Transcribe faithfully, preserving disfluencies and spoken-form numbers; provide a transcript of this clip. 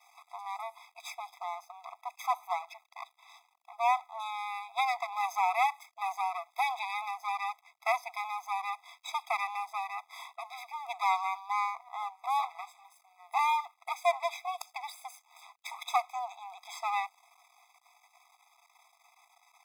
bunları içmek lazım. Bu çok vacibdir. Ve e, yine de nezaret, nezaret, pencereye nezaret, trafike nezaret, şekere nezaret, e, düzgün qidalanma, e, bu e, əsəbləşmək bilirsiniz, çox çətindir indiki şərait.